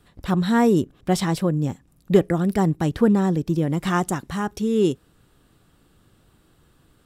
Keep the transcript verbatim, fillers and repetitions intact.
ทำให้ประชาชนเนี่ยเดือดร้อนกันไปทั่วหน้าเลยทีเดียวนะคะจากภาพที่